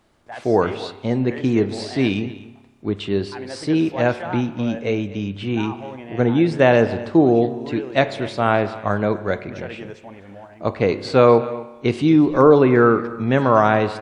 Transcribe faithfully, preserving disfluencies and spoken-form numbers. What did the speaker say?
force in the key of C, which is C, F, B, E, A, D, G. We're going to use that as a tool to exercise our note recognition. Okay, so if you earlier memorized